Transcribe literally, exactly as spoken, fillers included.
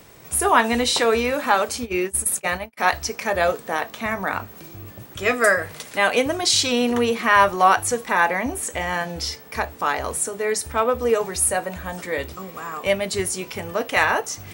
So I'm going to show you how to use the Scan and Cut to cut out that camera. Giver. Now in the machine we have lots of patterns and cut files, so there's probably over seven hundred oh, wow. images you can look at.